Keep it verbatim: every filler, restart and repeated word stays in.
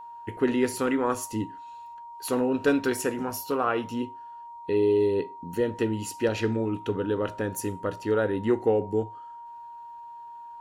e quelli che sono rimasti, sono contento che sia rimasto Lighty, e ovviamente mi dispiace molto per le partenze in particolare di Okobo,